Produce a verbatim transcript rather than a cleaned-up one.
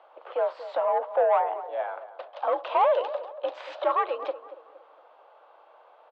It feels so foreign. Yeah. Okay, it's starting to...